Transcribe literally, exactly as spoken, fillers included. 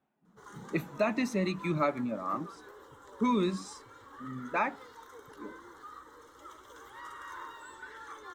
If that is Eric you have in your arms, who is that?